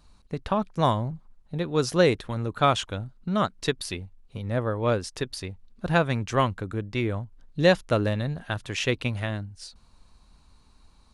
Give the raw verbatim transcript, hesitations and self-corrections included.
They talked long, and it was late when Lukashka, not tipsy, he never was tipsy, but having drunk a good deal, left Olenin after shaking hands.